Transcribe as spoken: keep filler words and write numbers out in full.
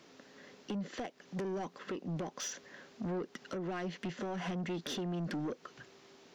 In fact, the lock break box would arrive before Henry came in to work.